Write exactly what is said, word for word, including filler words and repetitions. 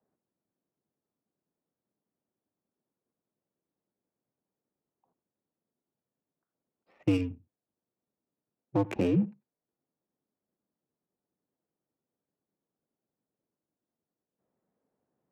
Sí, okey.